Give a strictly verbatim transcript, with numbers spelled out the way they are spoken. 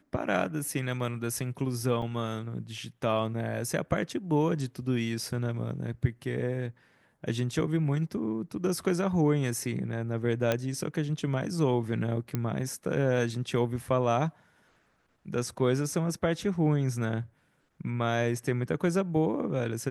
parada, assim, né, mano, dessa inclusão, mano, digital, né? Essa é a parte boa de tudo isso, né, mano? É porque a gente ouve muito tudo as coisas ruins, assim, né? Na verdade, isso é o que a gente mais ouve, né? O que mais tá- a gente ouve falar das coisas são as partes ruins, né? Mas tem muita coisa boa, velho.